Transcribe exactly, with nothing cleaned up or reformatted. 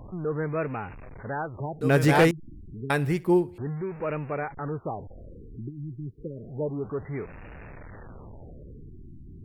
नोभेम्बरमा राजघाट नजिकै गान्धीको हिन्दू परम्परा अनुसार गरिएको थियो।